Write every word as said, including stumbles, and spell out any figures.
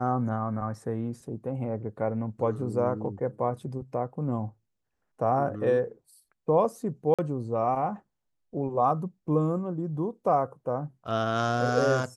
Não, não, não, isso aí, isso aí tem regra, cara. Não pode usar Hum, qualquer parte do taco, não. Tá? uhum, É, só se pode usar o lado plano ali do taco, tá? É, é, Ah,